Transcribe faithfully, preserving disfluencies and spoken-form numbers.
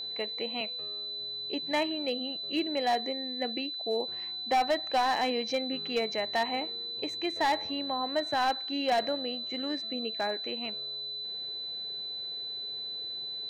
करते हैं। इतना ही नहीं, ईद मिलादुन नबी को दावत का आयोजन भी किया जाता है। इसके साथ ही मोहम्मद साहब की यादों में जुलूस भी निकालते हैं।